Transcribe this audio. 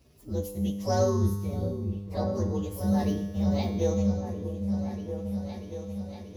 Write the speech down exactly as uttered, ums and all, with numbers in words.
looks to be closed, and hopefully we'll get somebody, you know, that building, somebody, somebody, somebody, somebody.